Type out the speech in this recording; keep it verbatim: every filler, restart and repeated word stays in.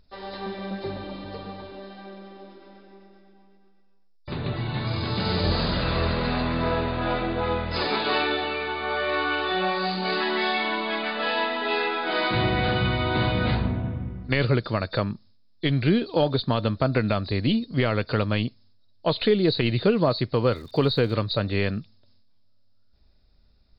நேயர்களுக்கு வணக்கம். இன்று ஆகஸ்ட் மாதம் பன்னிரண்டாம் தேதி வியாழக்கிழமை. ஆஸ்திரேலிய செய்திகள் வாசிப்பவர் குலசேகரம் சஞ்சயன்.